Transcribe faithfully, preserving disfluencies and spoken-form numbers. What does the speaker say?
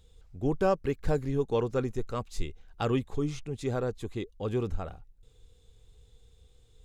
গোটা প্রেক্ষাগৃহ করতালিতে কাঁপছে আর ওই ক্ষয়িষ্ণু চেহারার চোখে অঝোরধারা